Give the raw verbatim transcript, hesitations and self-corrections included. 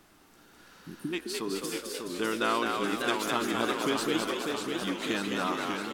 So they're now, next time you have a quiz, you can... Uh,